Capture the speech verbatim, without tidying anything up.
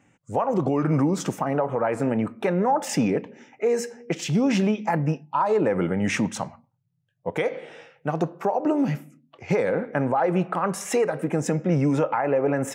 One of the golden rules to find out horizon when you cannot see it is it's usually at the eye level when you shoot someone. Okay? Now the problem here and why we can't say that we can simply use our eye level and